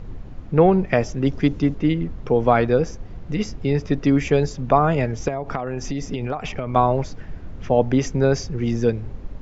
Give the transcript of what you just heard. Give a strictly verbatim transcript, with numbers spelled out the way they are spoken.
Known as liquidity providers, these institutions buy and sell currencies in large amounts for business reasons.